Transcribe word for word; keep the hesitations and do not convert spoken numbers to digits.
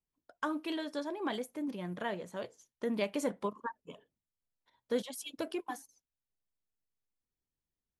Aunque los dos animales tendrían rabia, ¿sabes? Tendría que ser por rabia. Entonces yo siento que más,